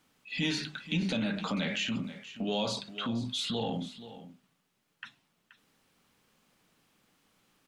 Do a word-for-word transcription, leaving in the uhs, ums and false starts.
His internet connection was too slow.